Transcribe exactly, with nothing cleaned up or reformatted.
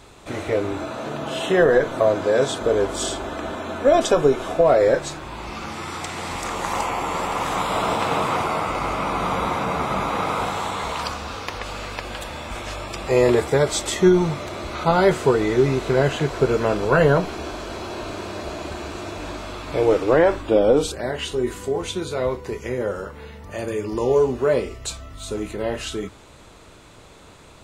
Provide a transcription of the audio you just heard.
You can hear it on this, but it's relatively quiet. And if that's too high for you, you can actually put it on ramp. And what ramp does actually forces out the air at a lower rate, so you can actually